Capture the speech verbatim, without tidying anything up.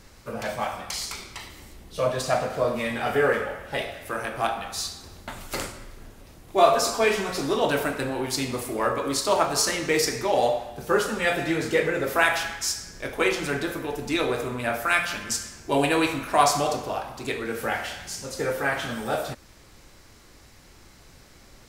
for the hypotenuse. So I'll just have to plug in a variable, height, for hypotenuse. Well, this equation looks a little different than what we've seen before, but we still have the same basic goal. The first thing we have to do is get rid of the fractions. Equations are difficult to deal with when we have fractions. Well, we know we can cross multiply to get rid of fractions. Let's get a fraction on the left hand.